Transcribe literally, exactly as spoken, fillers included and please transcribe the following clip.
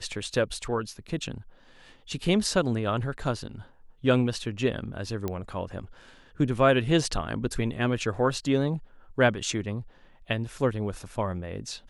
her steps towards the kitchen. She came suddenly on her cousin, young Mister Jim, as everyone called him, who divided his time between amateur horse-dealing, rabbit-shooting, and flirting with the farm maids.